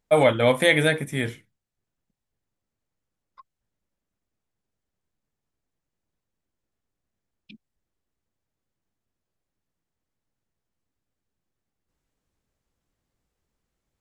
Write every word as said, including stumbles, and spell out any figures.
اول هو في اجزاء كتير.